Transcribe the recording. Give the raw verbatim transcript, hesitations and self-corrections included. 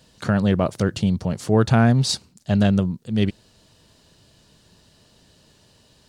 currently about thirteen point four times. And then the maybe